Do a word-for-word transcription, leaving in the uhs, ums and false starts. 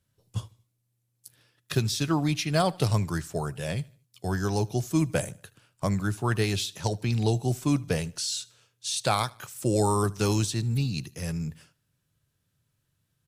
Consider reaching out to Hungry for a Day or your local food bank. Hungry for a Day is helping local food banks stock for those in need. And